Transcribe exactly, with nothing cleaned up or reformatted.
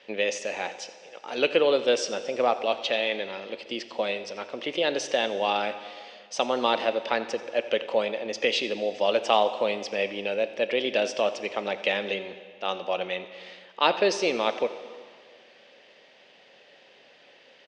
investor hat. You know, I look at all of this and I think about blockchain and I look at these coins and I completely understand why someone might have a punt at, at Bitcoin, and especially the more volatile coins maybe, you know, that, that really does start to become like gambling down the bottom end. I personally in my port